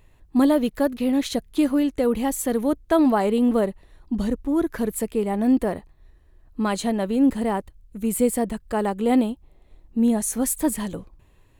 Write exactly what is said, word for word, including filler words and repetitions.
मला विकत घेणं शक्य होईल तेवढ्या सर्वोत्तम वायरिंगवर भरपूर खर्च केल्यानंतर माझ्या नवीन घरात विजेचा धक्का लागल्याने मी अस्वस्थ झालो.